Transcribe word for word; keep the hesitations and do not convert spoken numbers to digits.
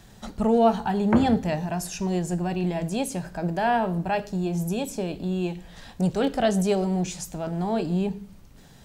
про алименты, раз уж мы заговорили о детях, когда в браке есть дети, и не только раздел имущества, но и